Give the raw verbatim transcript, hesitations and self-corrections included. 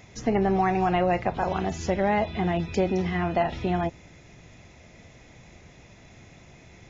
First thing in the morning when I wake up, I want a cigarette, and I didn't have that feeling.